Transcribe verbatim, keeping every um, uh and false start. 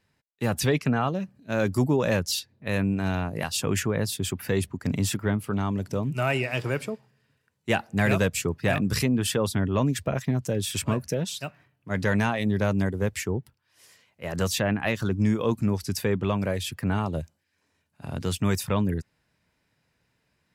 Ja, twee kanalen. Uh, Google Ads en uh, ja, social ads. Dus op Facebook en Instagram voornamelijk dan. Naar je eigen webshop? Ja, naar ja. de webshop. Ja, ja. In het begin dus zelfs naar de landingspagina tijdens de smoketest. Ja. Maar daarna inderdaad naar de webshop. Ja, dat zijn eigenlijk nu ook nog de twee belangrijkste kanalen. Uh, dat is nooit veranderd.